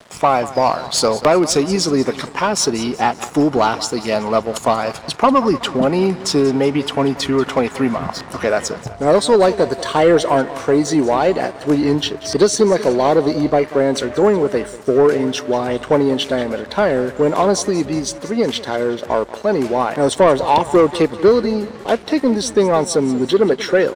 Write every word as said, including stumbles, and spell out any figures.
five bar. So I would say easily the capacity at full blast, again, level five, is probably twenty to maybe twenty-two or twenty-three miles. Okay, that's it. Now, I also like that the tires aren't crazy wide at three inches. It does seem like a lot of the e-bike brands are going with a four inch wide, twenty inch diameter tire, when honestly these three inch tires are plenty wide. Now, as far as off-road capability, I've taken this thing on some legitimate trails.